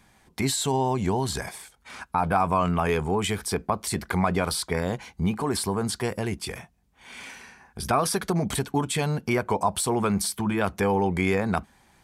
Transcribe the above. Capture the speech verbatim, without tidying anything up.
Tiso Józef a dával najevo, že chce patřit k maďarské, nikoli slovenské elitě. Zdál se k tomu předurčen i jako absolvent studia teologie na